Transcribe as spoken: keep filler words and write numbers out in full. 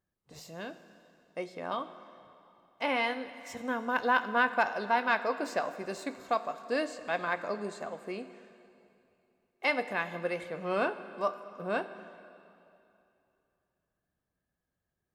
Dus, hè, weet je wel. En ik zeg, nou, ma- la- maken we, wij maken ook een selfie. Dat is super grappig. Dus wij maken ook een selfie. En we krijgen een berichtje. Huh? Wat? Huh?